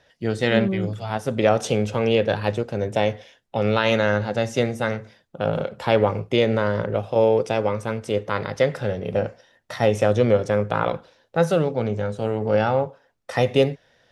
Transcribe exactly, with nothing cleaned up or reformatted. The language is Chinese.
有些人，比如嗯说他是比较轻创业的，他就可能在 online 啊，他在线上呃开网店呐、然后在网上接单啊，这样可能你的开销就没有这样大了。但是如果你讲说如果要开店，